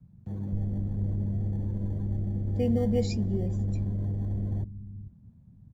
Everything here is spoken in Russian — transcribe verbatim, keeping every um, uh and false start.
Ты любишь есть.